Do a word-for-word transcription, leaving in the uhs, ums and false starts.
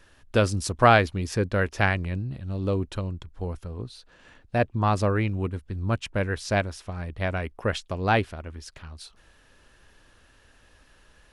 "Doesn't surprise me," said D'Artagnan in a low tone to Porthos. "That Mazarin would have been much better satisfied had I crushed the life out of his counsel."